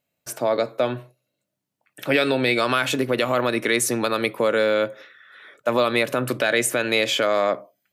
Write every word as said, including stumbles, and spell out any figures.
Ezt hallgattam, hogy annó még a második vagy a harmadik részünkben, amikor uh, te valamiért nem tudtál részt venni, és a